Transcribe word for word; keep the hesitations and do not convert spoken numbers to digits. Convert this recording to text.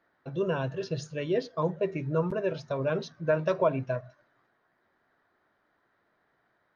Cal donar tres estrelles a un petit nombre de restaurants d'alta qualitat.